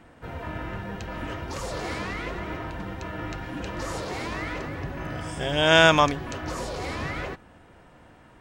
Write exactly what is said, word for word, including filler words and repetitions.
Ah, mommy.